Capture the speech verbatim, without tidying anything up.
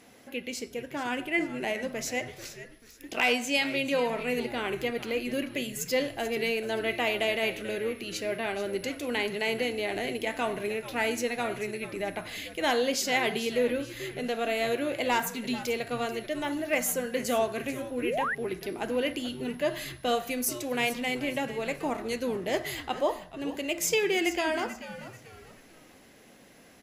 കിട്ടി. ശരിക്കും അത് കാണിക്കണുണ്ടായിരുന്നു, പക്ഷേ ട്രൈ ചെയ്യാൻ വേണ്ടി ഓർഡർ ചെയ്തിൽ കാണിക്കാൻ പറ്റില്ല. ഇതൊരു പേസ്റ്റൽ അങ്ങനെ നമ്മുടെ ടൈഡൈഡ് ആയിട്ടുള്ളൊരു ടീഷർട്ടാണ് വന്നിട്ട് ടു നയൻറ്റി നയൻ്റെ തന്നെയാണ്. എനിക്ക് ആ കൗണ്ടറിൽ ട്രൈ ചെയ്യുന്ന കൗണ്ടറിൽ നിന്ന് കിട്ടിയതാട്ടോ. എനിക്ക് നല്ല ഇഷ്ടമായി. അടിയിലൊരു എന്താ പറയുക ഒരു എലാസ്റ്റിക് ഡീറ്റെയിലൊക്കെ വന്നിട്ട് നല്ല രസമുണ്ട്. ജോഗറിൻ്റെ ഒക്കെ കൂടിയിട്ട് പൊളിക്കും. അതുപോലെ ടീ നമുക്ക് പെർഫ്യൂംസ് ടു നയൻറ്റി നയൻ്റെ ഉണ്ട്, അതുപോലെ കുറഞ്ഞതും ഉണ്ട്. അപ്പോൾ നമുക്ക് നെക്സ്റ്റ് വീഡിയോയിൽ കാണാം.